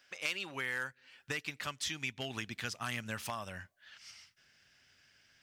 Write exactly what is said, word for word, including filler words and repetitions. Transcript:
anywhere, they can come to me boldly because I am their Father.